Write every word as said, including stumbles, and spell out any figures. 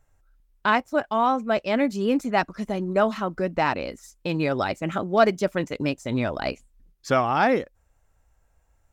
I put all of my energy into that because I know how good that is in your life and how what a difference it makes in your life. So I